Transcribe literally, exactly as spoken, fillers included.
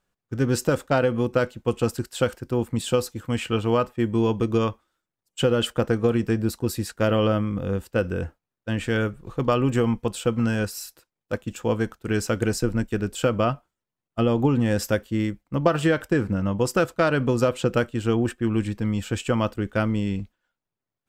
gdyby Steph Curry był taki podczas tych trzech tytułów mistrzowskich, myślę, że łatwiej byłoby go sprzedać w kategorii tej dyskusji z Karolem wtedy. W sensie chyba ludziom potrzebny jest taki człowiek, który jest agresywny, kiedy trzeba, ale ogólnie jest taki no bardziej aktywny, no bo Steph Curry był zawsze taki, że uśpił ludzi tymi sześcioma trójkami.